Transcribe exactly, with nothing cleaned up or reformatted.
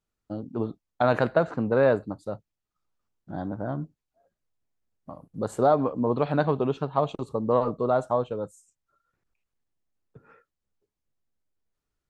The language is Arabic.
انا اكلتها في اسكندريه ذات نفسها، يعني فاهم. آه. بس بقى ما بتروح هناك ما بتقولوش هات حوشه اسكندراني، بتقول عايز حوشه بس.